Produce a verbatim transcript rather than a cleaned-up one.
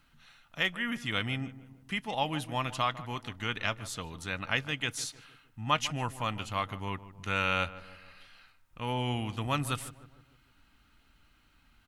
I agree with you. I mean, people always want to talk about the good episodes, and I think it's much more fun to talk about the, oh, the ones that... F-